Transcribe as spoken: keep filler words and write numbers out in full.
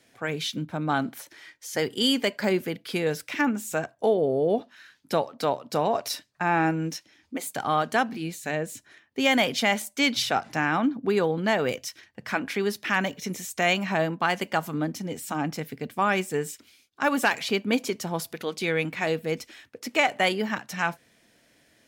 operation per month. So either COVID cures cancer or dot, dot, dot. And Mister R W says, the N H S did shut down. We all know it. The country was panicked into staying home by the government and its scientific advisors. I was actually admitted to hospital during COVID, but to get there you had to have